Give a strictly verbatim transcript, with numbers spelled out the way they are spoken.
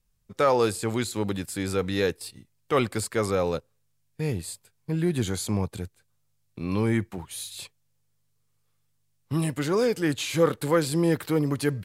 Пыталась высвободиться из объятий. Только сказала: «Эйст, люди же смотрят». «Ну и пусть». «Не пожелает ли, черт возьми, кто-нибудь